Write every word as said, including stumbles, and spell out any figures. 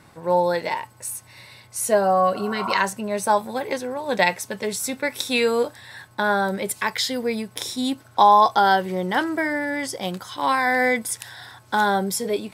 Rolodex. So you might be asking yourself, what is a Rolodex? But they're super cute. Um, it's actually where you keep all of your numbers and cards um, so that you